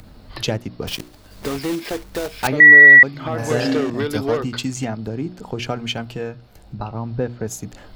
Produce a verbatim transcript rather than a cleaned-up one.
جدید باشید. اگر نظری، انتقادی، چیزی هم دارید خوشحال میشم که برام بفرستید.